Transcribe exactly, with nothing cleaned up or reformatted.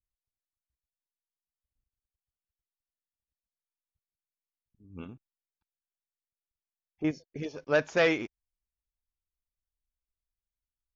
Hmm. He's he's let's say